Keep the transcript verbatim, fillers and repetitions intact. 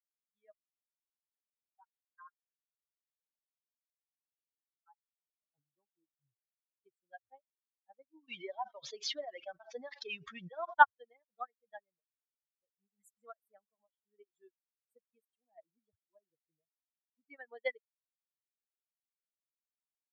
Question d'après. Avez-vous eu des rapports sexuels avec un partenaire qui a eu plus d'un partenaire dans les sept derniers mois? Excusez-moi, c'est encore moi, je suis désolée. Je... Cette question-là, elle veut dire quoi exactement? Écoutez, mademoiselle,